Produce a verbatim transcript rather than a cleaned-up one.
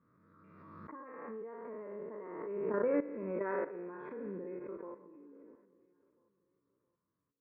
Cada actividad que realiza la empresa debe generar el mayor ingreso posible.